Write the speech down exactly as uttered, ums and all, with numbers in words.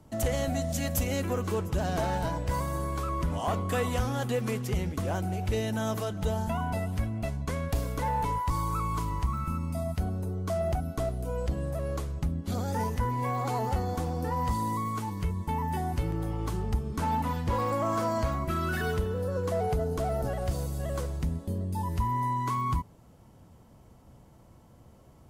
Temichiti gurguda akka yaade mitim yaanni keena badda